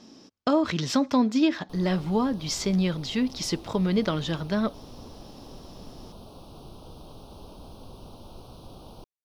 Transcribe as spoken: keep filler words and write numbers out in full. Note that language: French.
Or ils entendirent la voix du Seigneur Dieu qui se promenait dans le jardin